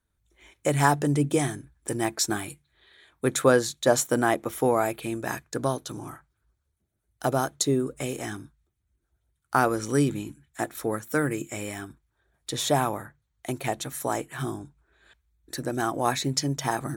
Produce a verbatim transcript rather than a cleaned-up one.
It happened again the next night, which was just the night before I came back to Baltimore. About two a.m. I was leaving at four thirty a.m. to shower and catch a flight home to the Mount Washington Tavern